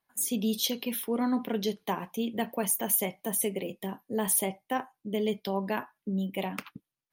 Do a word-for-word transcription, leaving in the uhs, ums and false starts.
Si dice che furono progettati da questa setta segreta, la setta delle Toga Nigra.